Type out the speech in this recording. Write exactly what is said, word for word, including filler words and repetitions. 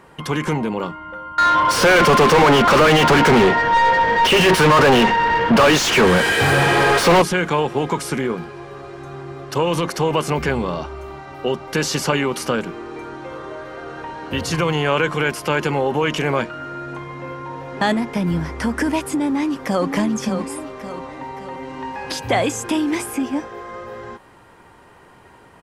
取り組んでもらう。生徒と共に課題に取り組み、期日までに大司教へその成果を報告するように。盗賊討伐の件は追って司祭を伝える。一度にあれこれ伝えても覚えきれまい。あなたには特別な何かを感じます。期待していますよ。